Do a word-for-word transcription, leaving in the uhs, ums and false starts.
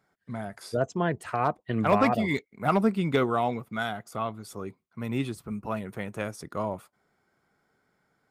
Max. That's my top and I don't bottom. think you. I don't think you can go wrong with Max. Obviously, I mean he's just been playing fantastic golf.